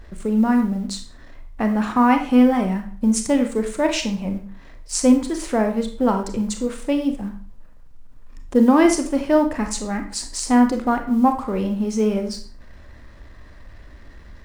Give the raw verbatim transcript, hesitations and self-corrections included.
of free moments, and the high Himalaya, instead of refreshing him, seemed to throw his blood into a fever. The noise of the hill cataracts sounded like mockery in his ears.